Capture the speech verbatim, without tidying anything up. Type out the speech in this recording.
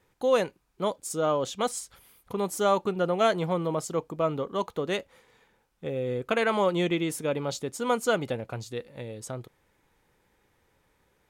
公演のツアーをします。このツアーを組んだのが日本のマスロックバンドロクトで、えー、彼らもニューリリースがありましてツーマンツアーみたいな感じで、えー、さんと